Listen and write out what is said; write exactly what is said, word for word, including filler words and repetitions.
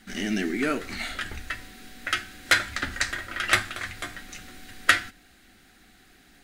And there we go.